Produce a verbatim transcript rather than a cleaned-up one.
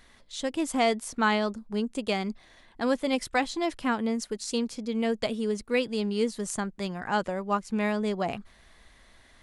shook his head, smiled, winked again, and with an expression of countenance which seemed to denote that he was greatly amused with something or other, walked merrily away.